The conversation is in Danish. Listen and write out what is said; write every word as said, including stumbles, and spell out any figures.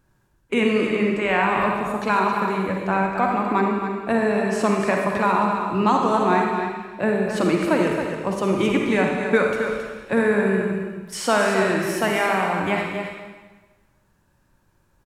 end, end det er at kunne forklare, fordi at der er godt nok mange, øh, som kan forklare meget bedre end mig, øh, som ikke får hjælp, og som ikke bliver hørt. Øh, så, så jeg, ja, ja.